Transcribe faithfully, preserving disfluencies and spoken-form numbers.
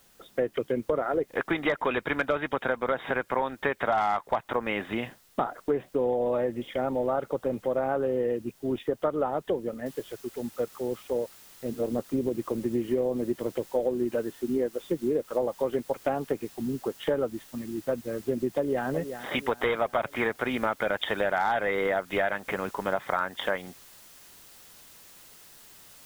aspetto temporale. E quindi ecco, le prime dosi potrebbero essere pronte tra quattro mesi? Ma questo è, diciamo, l'arco temporale di cui si è parlato. Ovviamente c'è tutto un percorso normativo di condivisione di protocolli da definire e da seguire, però la cosa importante è che comunque c'è la disponibilità delle aziende italiane. Si poteva partire prima per accelerare e avviare anche noi come la Francia in